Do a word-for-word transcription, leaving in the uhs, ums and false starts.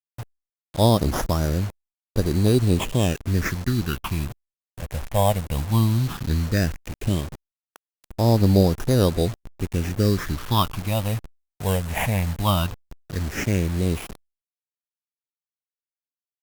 awe-inspiring, but it made his heart miss a beat or two at the thought of the wounds and death to come. All the more terrible because those who fought together were of the same blood and the same nation.